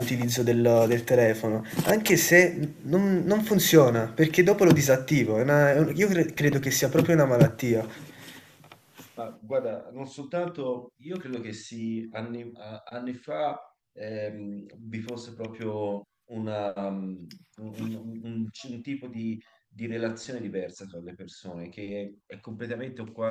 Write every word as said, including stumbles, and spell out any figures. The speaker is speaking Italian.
l'utilizzo del, del telefono, anche se non, non funziona, perché dopo lo disattivo. È una- è un- io cre- credo che sia proprio una malattia. Ma guarda, non soltanto, io credo che sì, anni, a- anni fa ehm, vi fosse proprio una, um, un, un- un- un tipo di, di relazione diversa tra le persone che è, è completamente o